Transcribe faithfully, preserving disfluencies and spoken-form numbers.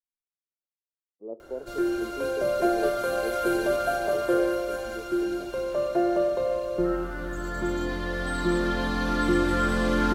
Les forces conjuntes